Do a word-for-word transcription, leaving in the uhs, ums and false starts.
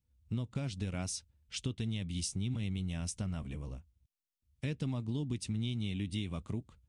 Но каждый раз что-то необъяснимое меня останавливало. Это могло быть мнение людей вокруг,